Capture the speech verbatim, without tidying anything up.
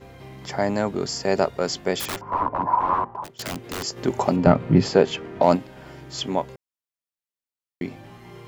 China will set up a special fund and hire top scientists to conduct research on smog.